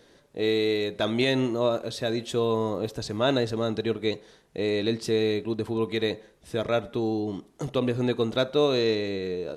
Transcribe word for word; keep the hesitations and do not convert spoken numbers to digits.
Eh, también ¿no? se ha dicho esta semana y semana anterior que eh, el Elche Club de Fútbol quiere cerrar tu, tu ampliación de contrato. Eh,